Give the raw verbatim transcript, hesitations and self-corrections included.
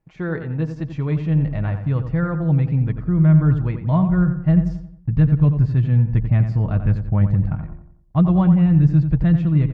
sure in this situation, and I feel terrible making the crew members wait longer, hence the difficult decision to cancel at this point in time. On the one hand, this is potentially a